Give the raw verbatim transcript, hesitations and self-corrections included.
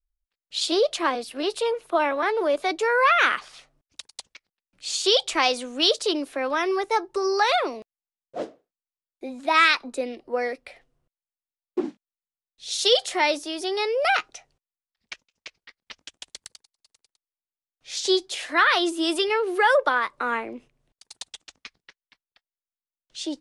She tries reaching for one with a giraffe. She tries reaching for one with a balloon. That didn't work. She tries using a net. She tries using a robot arm. She